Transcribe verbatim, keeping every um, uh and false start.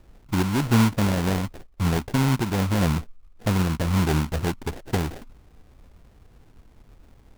He had ridden from Iraq and returning to go home, having abandoned the hopeless chase.